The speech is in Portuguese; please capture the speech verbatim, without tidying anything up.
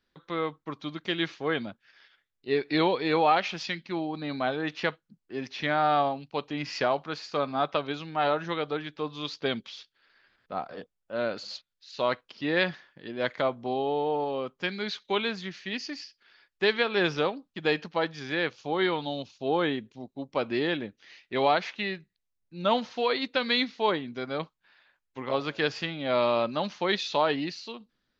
por, por tudo que ele foi, né? Eu, eu, eu acho assim que o Neymar ele tinha, ele tinha um potencial para se tornar talvez o maior jogador de todos os tempos. Tá? É, é, s- só que ele acabou tendo escolhas difíceis. Teve a lesão, que daí tu pode dizer foi ou não foi por culpa dele. Eu acho que não foi e também foi, entendeu? Por causa que assim, ah, não foi só isso.